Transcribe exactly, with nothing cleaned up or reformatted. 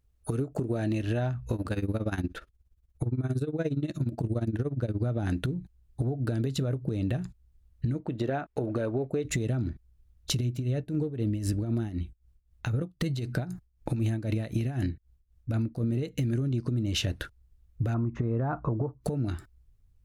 orikurwanirira obugabe bw'abantu. Obumanzi obu aine omu kurwanirira obugabe bw'abantu obw'okugamba eki barikwenda n'okugira obugabe bw'okwecweramu kireetiire yatunga oburemeezi bw'amaani. Abarikutegyeka omu ihanga rya Iran bamukomire emirundi ikumi n'eshatu, bamucwera ogw'okukomwa